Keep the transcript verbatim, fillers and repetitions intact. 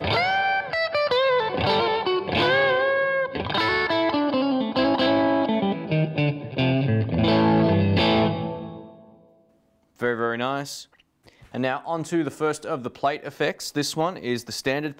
Very, very nice. And now onto the first of the plate effects. This one is the standard plate.